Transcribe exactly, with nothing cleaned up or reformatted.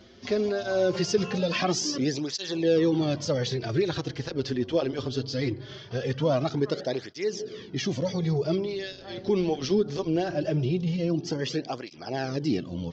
كان في سلك الحرس يلزم يسجل يوم تسعة وعشرين افريل خاطر كي ثبت في الاطوار مئة وخمسة وتسعين اطوار رقم بطاقه تعريف الجيز يشوف روحه اللي هو امني يكون موجود ضمن الامنيين اللي هي يوم تسعة وعشرين افريل. معناها عاديه الامور.